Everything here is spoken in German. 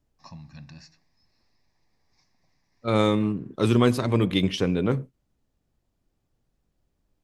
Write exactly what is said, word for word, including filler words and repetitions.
kommen könntest. Ähm, also du meinst einfach nur Gegenstände, ne?